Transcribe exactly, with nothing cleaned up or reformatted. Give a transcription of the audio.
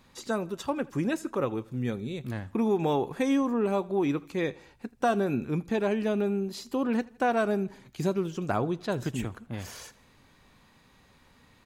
시장도 처음에 부인했을 거라고요, 분명히. 네. 그리고 뭐 회유를 하고 이렇게 했다는, 은폐를 하려는 시도를 했다라는 기사들도 좀 나오고 있지 않습니까? 그렇죠. 네.